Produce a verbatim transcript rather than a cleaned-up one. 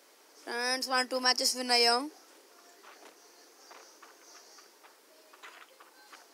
Friends మనం two matches win అయ్యాం.